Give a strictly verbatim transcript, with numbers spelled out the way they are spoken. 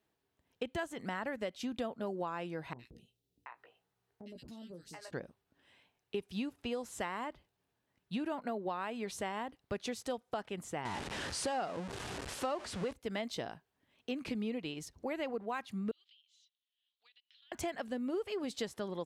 It doesn't matter that you don't know why you're happy. Happy. And the converse is true. If you feel sad, you don't know why you're sad, but you're still fucking sad. So, folks with dementia in communities where they would watch movies, where the content of the movie was just a little